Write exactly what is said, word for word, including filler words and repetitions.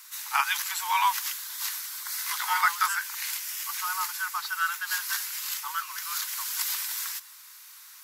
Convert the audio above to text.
রাজীব কিছু বলো, কেমন লাগতেছে? অসহায় মানুষের পাশে দাঁড়াতে পেরেছে, আমরা খুবই গর্বিত।